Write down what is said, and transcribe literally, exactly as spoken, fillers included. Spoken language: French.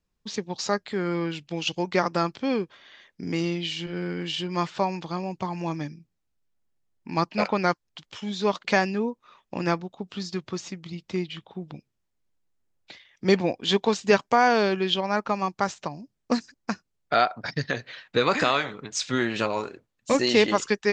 C'est pour ça que je- bon, je regarde un peu, mais je, je m'informe vraiment par moi-même. Maintenant qu'on a plusieurs canaux, on a beaucoup plus de possibilités, du coup, bon. Mais bon, je considère pas euh, le journal comme un passe-temps. Ah, ben moi quand même, un petit peu, genre, tu sais, Ok, parce j'ai... que tu